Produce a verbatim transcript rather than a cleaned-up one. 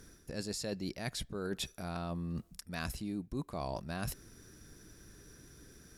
as I said, the expert, um, Matthew Buchal. Matthew